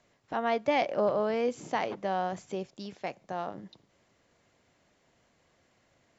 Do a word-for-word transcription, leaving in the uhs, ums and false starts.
but my dad will always cite the safety factor